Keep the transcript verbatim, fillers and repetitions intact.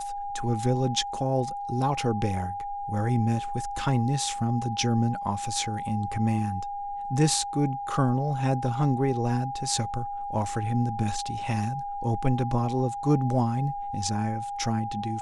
to a village called Lauterberg, where he met with kindness from the German officer in command. This good colonel had the hungry lad to supper, offered him the best he had, opened a bottle of good wine, as I have tried to do